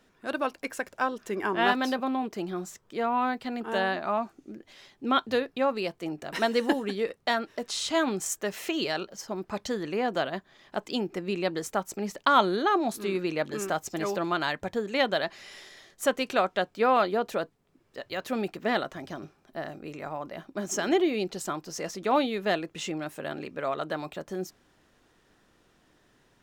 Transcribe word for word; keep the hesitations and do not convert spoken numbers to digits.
Ja, det var exakt allting annat. Nej, men det var någonting han... Sk- jag kan inte... Mm. Ja. Ma- du, jag vet inte. Men det vore ju en, ett tjänstefel som partiledare att inte vilja bli statsminister. Alla måste ju vilja bli mm. statsminister mm. om man är partiledare. Så att det är klart att jag, jag tror att jag tror mycket väl att han kan eh, vilja ha det. Men sen är det ju intressant att se. Alltså jag är ju väldigt bekymrad för den liberala demokratins